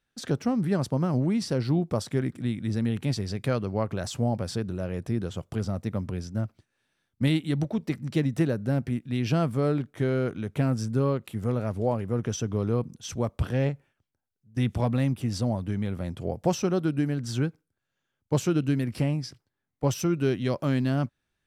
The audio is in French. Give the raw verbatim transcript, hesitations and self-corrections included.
Ce que Trump vit en ce moment, oui, ça joue parce que les, les, les Américains, c'est écœurant de voir que la Swamp essaie de l'arrêter, de se représenter comme président. Mais il y a beaucoup de technicalité là-dedans, puis les gens veulent que le candidat qu'ils veulent avoir, ils veulent que ce gars-là soit prêt des problèmes qu'ils ont en deux mille vingt-trois. Pas ceux-là de deux mille dix-huit, pas ceux de deux mille quinze, pas ceux d'il y a un an.